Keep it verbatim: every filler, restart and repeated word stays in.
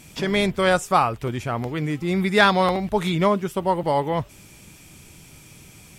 cemento e asfalto, diciamo, quindi ti invidiamo un pochino, giusto poco poco.